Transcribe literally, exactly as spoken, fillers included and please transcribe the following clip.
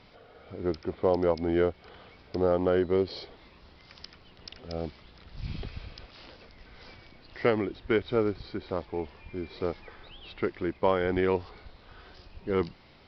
a good, good farm yard from, the, from our neighbours. Um, Tremlitz bitter. This, this apple is uh, strictly biennial. You get a